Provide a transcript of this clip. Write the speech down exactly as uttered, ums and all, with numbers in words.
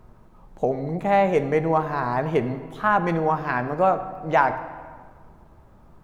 ผมแค่เห็นเมนูอาหารเห็นภาพเมนูอาหารมันก็อยาก